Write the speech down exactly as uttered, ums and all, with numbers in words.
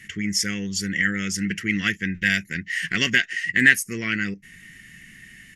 between selves and eras and between life and death. And I love that. And that's the line I